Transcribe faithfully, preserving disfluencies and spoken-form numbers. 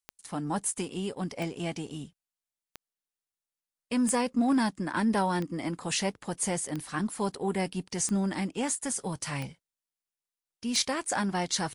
von mods punkt de und l r punkt de. Im seit Monaten andauernden Encrochat-Prozess in Frankfurt (Oder) gibt es nun ein erstes Urteil. Die Staatsanwaltschaft